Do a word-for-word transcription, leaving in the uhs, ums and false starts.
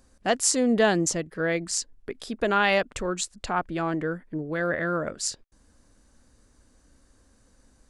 "That's soon done," said Griggs, "but keep an eye up towards the top yonder, and wear arrows."